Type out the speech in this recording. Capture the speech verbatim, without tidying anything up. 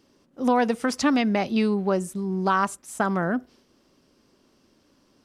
Laura, the first time I met you was last summer.